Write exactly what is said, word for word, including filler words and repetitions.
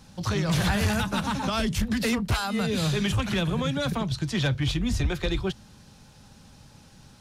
Allez, non, avec une but sur le pam. Mais je crois qu'il a vraiment une meuf, hein, parce que tu sais, j'ai appuyé chez lui, c'est une meuf qui a décroché.